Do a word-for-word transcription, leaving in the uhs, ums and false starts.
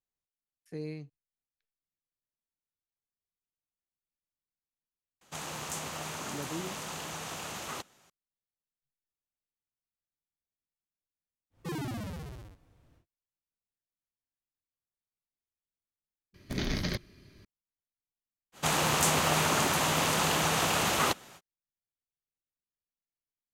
Sí, la tuya.